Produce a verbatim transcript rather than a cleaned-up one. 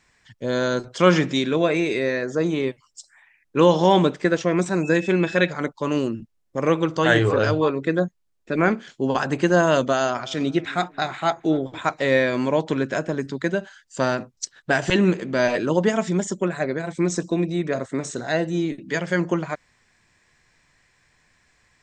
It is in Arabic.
آه تراجيدي اللي هو ايه، آه زي اللي هو غامض كده شويه، مثلا زي فيلم خارج عن القانون. الراجل طيب في ايوه ايوه. الاول وكده، تمام، وبعد كده بقى عشان يجيب حق حقه وحق آه، مراته اللي اتقتلت وكده، فبقى فيلم بقى اللي هو بيعرف يمثل كل حاجه، بيعرف يمثل كوميدي، بيعرف يمثل عادي، بيعرف يعمل كل حاجه.